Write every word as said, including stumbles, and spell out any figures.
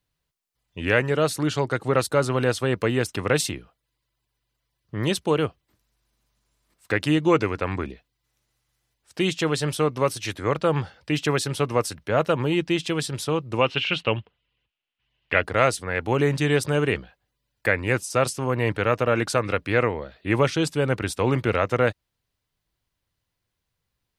Я не раз слышал, как вы рассказывали о своей поездке в Россию. Не спорю. В какие годы вы там были? В тысяча восемьсот двадцать четвёртом, тысяча восемьсот двадцать пятом и тысяча восемьсот двадцать шестом. Как раз в наиболее интересное время. Конец царствования императора Александра Первого и восшествие на престол императора